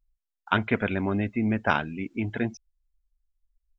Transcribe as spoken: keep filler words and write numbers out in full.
Anche per le monete in metalli intrinsecamente